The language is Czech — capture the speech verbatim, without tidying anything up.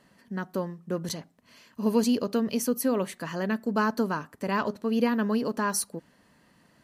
na tom dobře. Hovoří o tom i socioložka Helena Kubátová, která odpovídá na moji otázku.